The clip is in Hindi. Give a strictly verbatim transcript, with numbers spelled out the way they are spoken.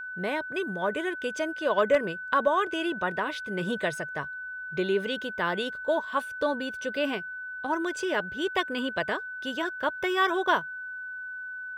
मैं अपने मॉड्यूलर किचन के ऑर्डर में अब और देरी बर्दाश्त नहीं कर सकता। डिलीवरी की तारीख को हफ्तों बीत चुके हैं और मुझे अभी तक नहीं पता कि यह कब तैयार होगा।